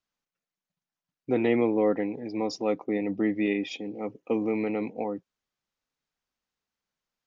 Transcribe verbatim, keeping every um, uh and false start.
The name Alorden is most likely an abbreviation of "Aluminum Ort".